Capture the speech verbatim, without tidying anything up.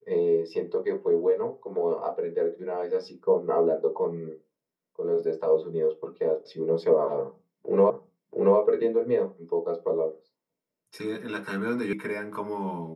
Eh, siento que fue bueno como aprender de una vez así con hablando con, con los de Estados Unidos, porque así uno se va, uno va, uno va perdiendo el miedo, en pocas palabras. Sí, en la academia donde yo crean como